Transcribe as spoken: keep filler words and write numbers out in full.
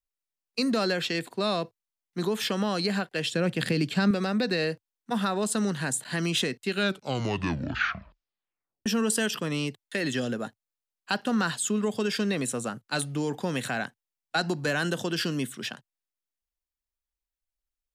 این دالر شیو کلاب میگفت شما یه حق اشتراک خیلی کم به من بده، ما حواسمون هست همیشه تیغت آماده باشه. ایشون رو سرچ کنید، خیلی جالبن. حتی محصول رو خودشون نمیسازن، از دورکو میخرن، بعد با برند خودشون میفروشن.